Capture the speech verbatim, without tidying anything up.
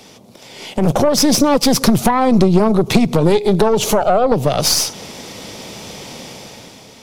And of course, it's not just confined to younger people. It, it goes for all of us.